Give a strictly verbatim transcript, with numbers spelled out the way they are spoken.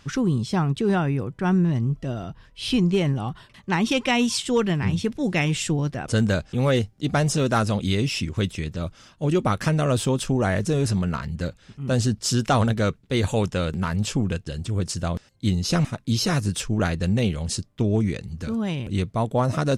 武术影像就要有专门的训练了，哪一些该说的，哪一些不该说的。真的，因为一般社会大众也许会觉得，我就把看到了说出来，这有什么难的？嗯、但是知道那个背后的难处的人就会知道，影像一下子出来的内容是多元的，对，也包括它的